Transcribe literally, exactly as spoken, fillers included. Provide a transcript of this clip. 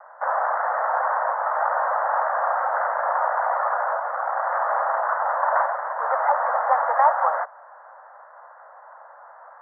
We just exited Sector Edward.